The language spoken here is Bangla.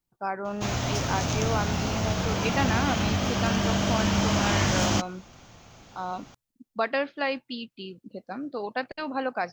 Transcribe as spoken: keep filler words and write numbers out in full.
কারণ এর আগেও আমি হয়তো এটা না, আমি খেতাম যখন তোমার আহ বাটারফ্লাই পি টি খেতাম, তো ওটাতেও ভালো কাজ